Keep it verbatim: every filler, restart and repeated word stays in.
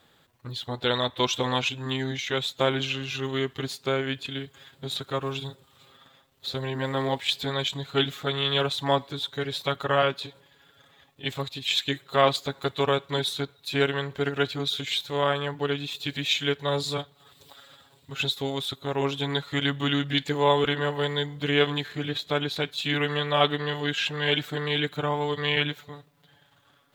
Несмотря на то, что в наши дни еще остались жить живые представители высокорожденных, в современном обществе ночных эльфов они не рассматриваются как аристократии, и фактически каста, к которой относится этот термин, прекратил существование более десяти тысяч лет назад. Большинство высокорожденных или были убиты во время войны древних, или стали сатирами, нагами, высшими эльфами или кровавыми эльфами.